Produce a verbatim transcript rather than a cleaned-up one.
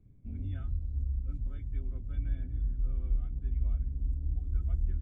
România în proiecte europene uh, anterioare. Observațiile